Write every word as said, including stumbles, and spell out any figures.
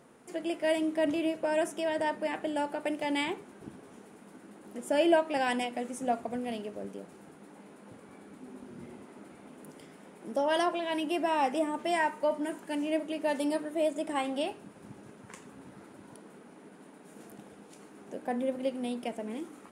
इस पर क्लिक करेंगे कंटिन्यू पर। उसके बाद आपको यहाँ पे लॉक ओपन करना है, सही लॉक लगाना है, गलती से लॉक ओपन करेंगे बोल दिया। दो लॉक लगाने के बाद यहाँ पे आपको अपना कंटिन्यू पर क्लिक कर देंगे, अपना फेस दिखाएंगे। तो कंटिन्यू पर क्लिक नहीं किया था मैंने,